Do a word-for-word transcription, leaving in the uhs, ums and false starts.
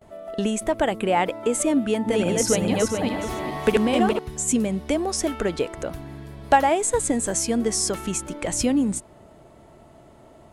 ¿Lista para crear ese ambiente de ensueños? Primero, cimentemos el proyecto. Para esa sensación de sofisticación instantánea,